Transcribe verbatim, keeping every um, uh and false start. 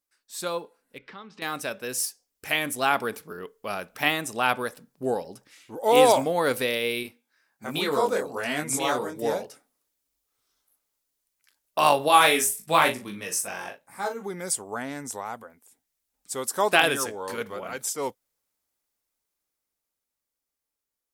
So it comes down to this Pan's Labyrinth route, uh, Pan's Labyrinth world oh. is more of a Have mirror, we called it Rand's mirror Labyrinth world. Yet? Oh, why is why did we miss that? How did we miss Rand's Labyrinth? So it's called that the Mirror World, but one. I'd still